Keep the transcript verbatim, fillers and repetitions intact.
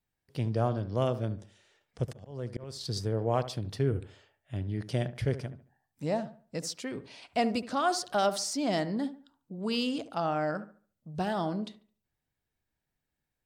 looking down in love, and but the Holy Ghost is there watching too, and you can't trick him. Yeah, it's true. And because of sin, we are bound